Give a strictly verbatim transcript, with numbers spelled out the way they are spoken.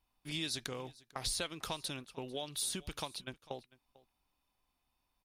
Years ago, our seven continents were one supercontinent called